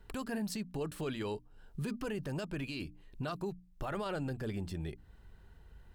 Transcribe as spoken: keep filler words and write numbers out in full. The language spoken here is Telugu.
క్రిప్టోకరెన్సీ పోర్ట్ఫోలియో విపరీతంగా పెరిగి నాకు పరమానందం కలిగించింది.